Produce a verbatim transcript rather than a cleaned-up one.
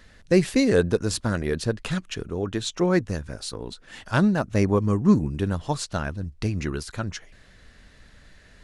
They feared that the Spaniards had captured or destroyed their vessels, and that they were marooned in a hostile and dangerous country.